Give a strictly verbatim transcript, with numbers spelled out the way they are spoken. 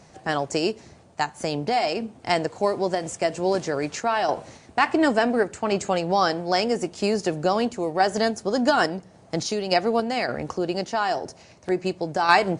penalty that same day, and the court will then schedule a jury trial. Back in November of twenty twenty-one, Lang is accused of going to a residence with a gun and shooting everyone there, including a child. Three people died and